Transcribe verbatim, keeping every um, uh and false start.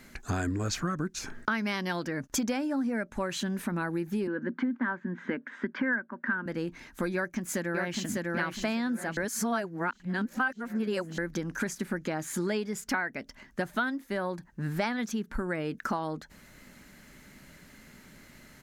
I'm Les Roberts. I'm Ann Elder. Today you'll hear a portion from our review of the two thousand six satirical comedy For Your Consideration. Your consideration. Now, fans of Soy observed in Christopher Guest's latest target, the fun-filled vanity parade called